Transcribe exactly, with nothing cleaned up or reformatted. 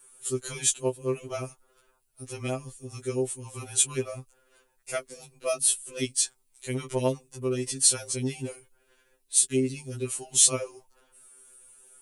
off the coast of Aruba, at the mouth of the Gulf of Venezuela, Captain Bud's fleet came upon the belated Santo Nino, speeding under full sail.